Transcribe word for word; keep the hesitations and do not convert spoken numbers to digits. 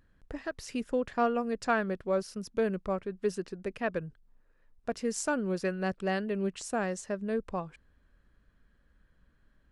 Perhaps he thought how long a time it was since Bonaparte had visited the cabin, but his son was in that land in which sighs have no part.